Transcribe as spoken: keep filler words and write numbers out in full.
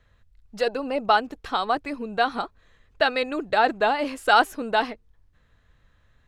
ਜਦੋਂ ਮੈਂ ਬੰਦ ਥਾਵਾਂ 'ਤੇ ਹੁੰਦਾ ਹਾਂ ਤਾਂ ਮੈਨੂੰ ਡਰ ਦਾ ਅਹਿਸਾਸ ਹੁੰਦਾ ਹੈ।